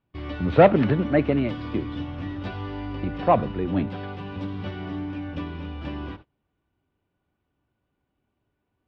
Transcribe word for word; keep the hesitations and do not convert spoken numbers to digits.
The serpent didn't make any excuse. He probably winked.